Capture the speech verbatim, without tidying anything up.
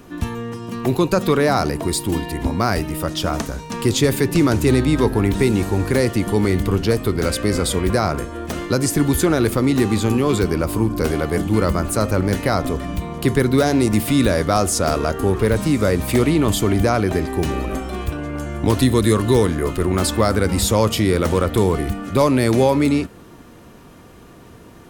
Un contatto reale, quest'ultimo, mai di facciata, che C F T mantiene vivo con impegni concreti come il progetto della spesa solidale, la distribuzione alle famiglie bisognose della frutta e della verdura avanzata al mercato, che per due anni di fila è valsa alla cooperativa Il Fiorino Solidale del Comune. Motivo di orgoglio per una squadra di soci e lavoratori, donne e uomini